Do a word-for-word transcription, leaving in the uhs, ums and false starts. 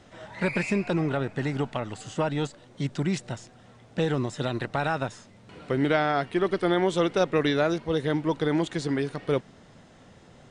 representan un grave peligro para los usuarios y turistas, pero no serán reparadas. Pues mira, aquí lo que tenemos ahorita de prioridades, por ejemplo, queremos que se embellezca, pero